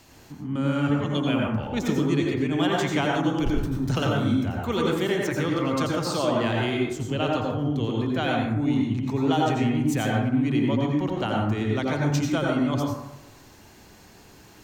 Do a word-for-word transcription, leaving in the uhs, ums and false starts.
Secondo me un po'. Questo vuol dire che bene o male ci cadono per tutta la vita, con la differenza che oltre una certa soglia e superato appunto l'età in cui il collagene inizia a diminuire in modo importante, la caducità dei nostri